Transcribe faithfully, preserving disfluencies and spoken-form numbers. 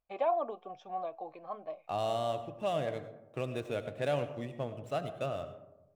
대량으로 좀 주문할 거긴 한데. 아, 쿠팡 약간 그런 데서 약간 대량으로 구입하면 좀 싸니까.